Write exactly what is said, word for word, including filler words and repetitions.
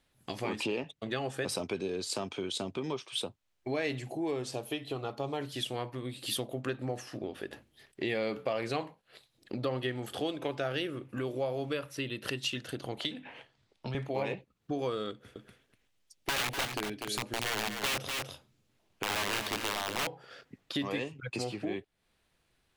Enfin, ils Ok. sont sanguins en Ah, fait. c'est un peu, des- c'est un peu, c'est un peu moche tout ça. Ouais, et du coup, euh, ça fait qu'il y en a pas mal qui sont un peu, qui sont complètement fous en fait. Et euh, par exemple, dans Game of Thrones, quand t'arrives, le roi Robert, tu sais, il est très chill, très tranquille. Mais pour avoir- Ouais. pour euh, euh, tout simplement une traître, qui était Ouais. Qu'est-ce complètement qu'il fou. veut?